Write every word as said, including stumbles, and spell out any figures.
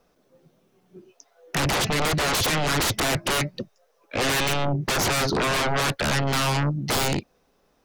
Additionally, the Austrian started running buses over water and now they